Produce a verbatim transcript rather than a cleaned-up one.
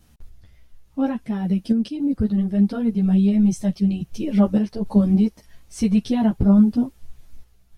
Ora accade che un chimico ed un inventore di Miami, Stati Uniti, Roberto Condit, si dichiara pronto